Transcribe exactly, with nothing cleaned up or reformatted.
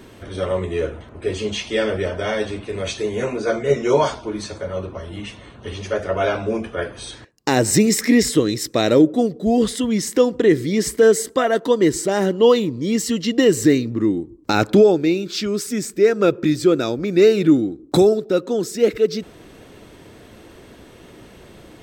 Regional Mineiro. O que a gente quer, na verdade, é que nós tenhamos a melhor Polícia Penal do país e a gente vai trabalhar muito para isso. As inscrições para o concurso estão previstas para começar no início de dezembro. Atualmente, o Sistema Prisional Mineiro conta com cerca de